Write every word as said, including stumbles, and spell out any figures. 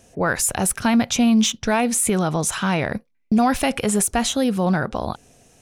worse as climate change drives sea levels higher. Norfolk is especially vulnerable.